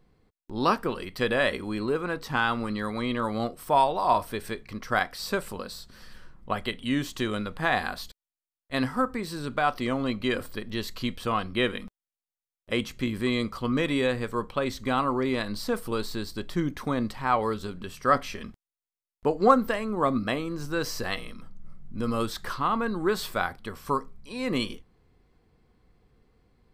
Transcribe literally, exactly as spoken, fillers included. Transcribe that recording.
Luckily, today, we live in a time when your wiener won't fall off if it contracts syphilis, like it used to in the past. And herpes is about the only gift that just keeps on giving. H P V and chlamydia have replaced gonorrhea and syphilis as the two twin towers of destruction. But one thing remains the same. The most common risk factor for any